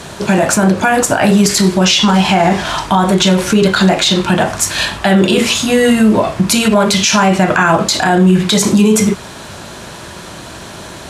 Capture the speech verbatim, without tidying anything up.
products. Now the products that I use to wash my hair are the Jofrida collection products. Um, if you do want to try them out, um, you just you need to be